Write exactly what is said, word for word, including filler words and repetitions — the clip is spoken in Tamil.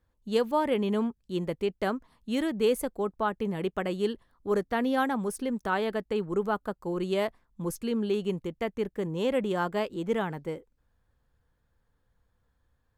எவ்வாறெனினும், இந்த திட்டம் இரு தேசக் கோட்பாட்டின் அடிப்படையில் ஒரு தனியான முஸ்லிம் தாயகத்தை உருவாக்கக் கோரிய முஸ்லீம் லீக்கின் திட்டத்திற்கு நேரடியாக எதிரானது.